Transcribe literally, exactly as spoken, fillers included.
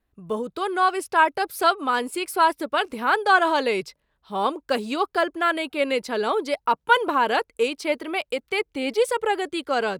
बहुतो नव स्टार्टअप सभ मानसिक स्वास्थ्य पर ध्यान दऽ रहल अछि! हम कहियो कल्पना नहि कयने छलहुँ जे अपन भारत एहि क्षेत्रमे एतेक तेजीसँ प्रगति करत।